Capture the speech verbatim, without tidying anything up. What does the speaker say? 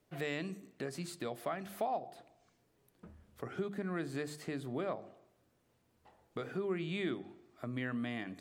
then does he still find fault? For who can resist his will? But who are you, a mere man,